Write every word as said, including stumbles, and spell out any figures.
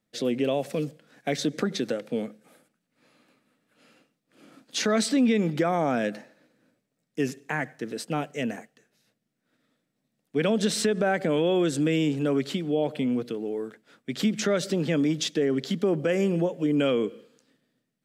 actually get off and actually preach at that point. Trusting in God is active. It's not inactive. We don't just sit back and, woe is me. No, we keep walking with the Lord. We keep trusting him each day. We keep obeying what we know.